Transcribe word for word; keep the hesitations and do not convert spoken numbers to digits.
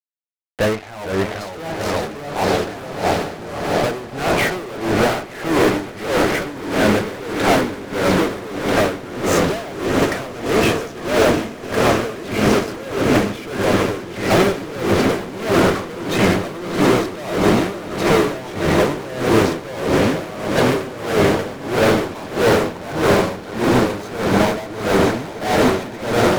They help. They help.